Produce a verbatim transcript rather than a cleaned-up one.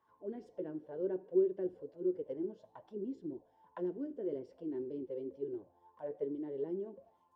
una esperanzadora puerta al futuro que tenemos aquí mismo, a la vuelta de la esquina en veinte veintiuno, para terminar el año